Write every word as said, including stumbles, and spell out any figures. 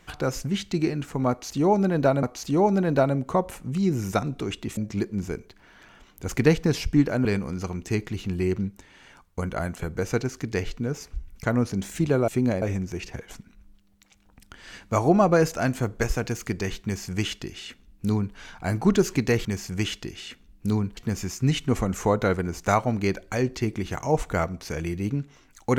dass wichtige Informationen in deinem, Informationen in deinem Kopf wie Sand durch die Finger glitten sind. Das Gedächtnis spielt eine Rolle in unserem täglichen Leben und ein verbessertes Gedächtnis kann uns in vielerlei Hinsicht helfen. Warum aber ist ein verbessertes Gedächtnis wichtig? Nun, ein gutes Gedächtnis wichtig. Nun, es ist nicht nur von Vorteil, wenn es darum geht, alltägliche Aufgaben zu erledigen